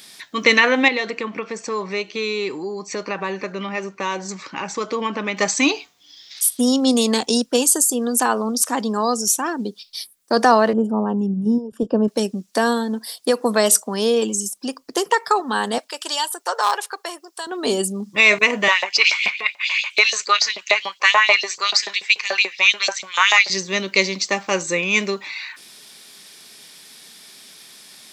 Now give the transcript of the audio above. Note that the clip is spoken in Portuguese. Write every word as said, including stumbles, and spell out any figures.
Não tem nada melhor do que um professor ver que o seu trabalho está dando resultados. A sua turma também está assim? Sim, menina. E pensa assim nos alunos carinhosos, sabe? Toda hora eles vão lá em mim, ficam me perguntando, e eu converso com eles, explico, tento acalmar, né? Porque criança toda hora fica perguntando mesmo. É verdade. Eles gostam de perguntar, eles gostam de ficar ali vendo as imagens, vendo o que a gente está fazendo.